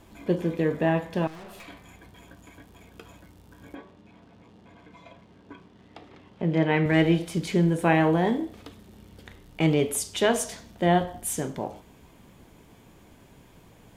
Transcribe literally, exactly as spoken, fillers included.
but that they're backed off. And then I'm ready to tune the violin, and it's just that simple.